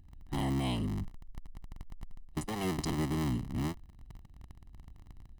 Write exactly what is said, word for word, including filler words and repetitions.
her name. Is there nobody within you?